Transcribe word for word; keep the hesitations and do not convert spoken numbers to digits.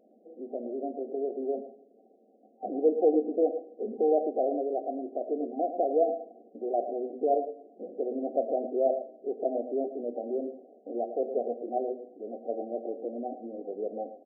Y cuando digan que todos digo, a nivel político, en todas y cada una de las administraciones, más allá de la provincial, que venimos a plantear esta moción, sino también en las cortes regionales de nuestra comunidad autónoma y en el gobierno